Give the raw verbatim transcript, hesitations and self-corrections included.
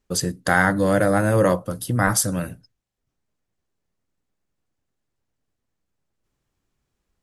Você tá agora lá na Europa. Que massa, mano.